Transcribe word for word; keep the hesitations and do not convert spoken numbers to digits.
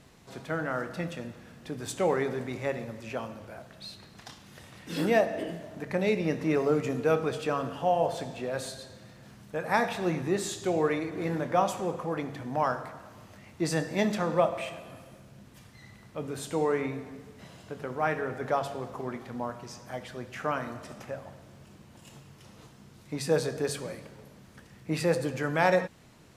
to turn our attention to the story of the beheading of John the Baptist. And yet, the Canadian theologian Douglas John Hall suggests that actually this story in the Gospel according to Mark is an interruption of the story that the writer of the Gospel according to Mark is actually trying to tell. He says it this way. He says the dramatic